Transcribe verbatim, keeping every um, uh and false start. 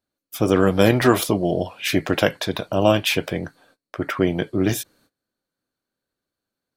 For the remainder of the war, she protected Allied shipping between Ulithi.